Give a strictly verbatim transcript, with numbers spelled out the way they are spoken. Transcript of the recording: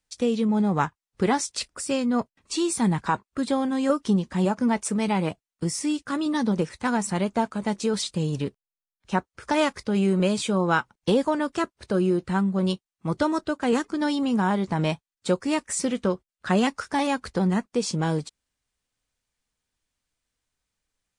しているものは、プラスチック製の小さなカップ状の容器に火薬が詰められ、薄い紙などで蓋がされた形をしている。キャップ火薬という名称は、英語のキャップという単語にもともと火薬の意味があるため、直訳すると火薬火薬となってしまう。